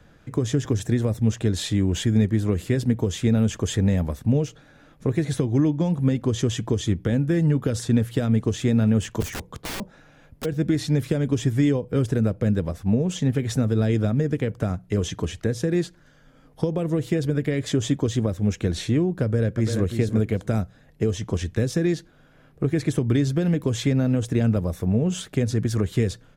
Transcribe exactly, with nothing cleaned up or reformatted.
είκοσι έως είκοσι τρεις βαθμούς Κελσίου. Σίδνεϊ επίσης βροχές με είκοσι ένα έως είκοσι εννέα βαθμούς. Βροχές και στο Wollongong με είκοσι έως είκοσι πέντε. Newcastle συννεφιά με είκοσι ένα έως είκοσι οκτώ. Πέρθ επίσης συννεφιά με είκοσι δύο έως τριάντα πέντε βαθμούς. Συννεφιά και στην Αδελαΐδα με δεκαεπτά έως είκοσι τέσσερα. Χόμπαρ βροχές με δεκαέξι έως είκοσι βαθμούς Κελσίου. Καμπέρα επίσης βροχές με δεκαεπτά έως είκοσι τέσσερα. Βροχές και στο Brisbane με είκοσι ένα έως τριάντα βαθμούς. Cairns επίσης βροχές